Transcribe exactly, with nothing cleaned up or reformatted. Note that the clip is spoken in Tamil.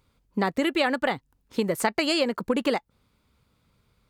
நான் திருப்பி அனுப்புறேன். இந்த சட்டையே எனக்கு பிடிக்கல.